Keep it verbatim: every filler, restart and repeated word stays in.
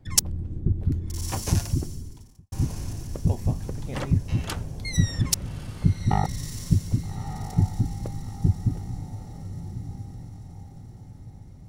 Oh fuck, I can't leave.